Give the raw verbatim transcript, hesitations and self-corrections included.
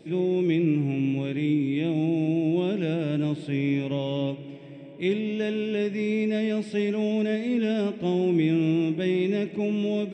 منهم وليا ولا نصيرا إلا الذين يصلون إلى قوم بينكم وبينهم